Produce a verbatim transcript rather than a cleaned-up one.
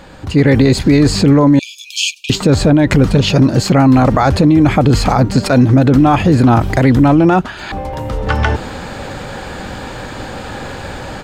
تي راديو اس بي اس لومي اشتسنة كلتشن اسران أربعتنين حد ساعات تسأل مدبنا حيزنا قريبنا لنا